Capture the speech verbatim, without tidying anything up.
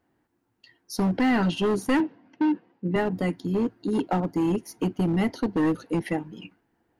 Son père, Josep Verdaguer i Ordeig, était maître d'œuvre et fermier.